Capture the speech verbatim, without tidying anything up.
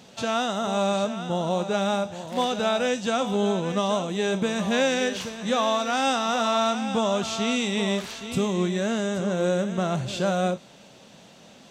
مادر مادر جوونای بهش یارم باشی توی محشر.